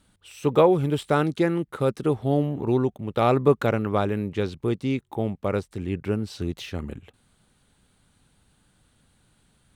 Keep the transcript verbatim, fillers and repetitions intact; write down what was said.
سُہ گوٚو ہندوستان کٮ۪ن خٲطرٕ ہوم رولُک مُطالبہٕ کرن والٮ۪ن جذبٲتی قوم پرست لیڈرن سۭتۍ شٲمِل۔